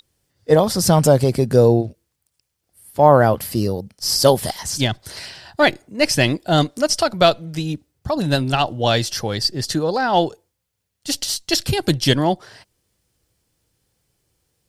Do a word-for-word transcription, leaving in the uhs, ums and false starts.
It also sounds like it could go far outfield so fast. Yeah. All right, next thing, um, let's talk about the probably the not wise choice is to allow just, just, just camp in general